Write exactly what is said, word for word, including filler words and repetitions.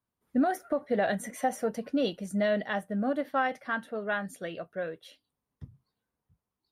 The most popular and successful technique is known as the Modified Cantwell-Ransley approach.